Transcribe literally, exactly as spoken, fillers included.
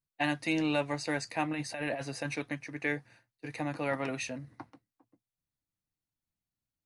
Antoine Lavoisier is commonly cited as a central contributor to the chemical revolution.